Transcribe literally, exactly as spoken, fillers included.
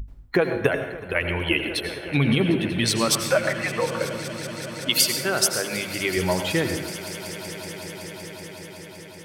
Когда-никуда не уедете. Мне будет без вас так одиноко. И всегда остальные деревья молчали.